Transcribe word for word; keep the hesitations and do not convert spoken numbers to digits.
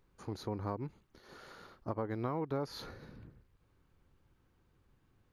Funktion haben. Aber genau das